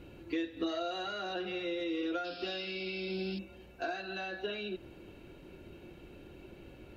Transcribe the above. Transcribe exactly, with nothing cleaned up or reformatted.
كالطاهرتين اللتين